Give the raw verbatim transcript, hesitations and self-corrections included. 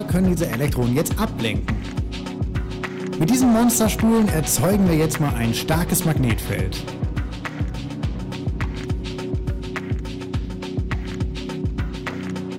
können diese Elektronen jetzt ablenken. Mit diesen Monsterspulen erzeugen wir jetzt mal ein starkes Magnetfeld.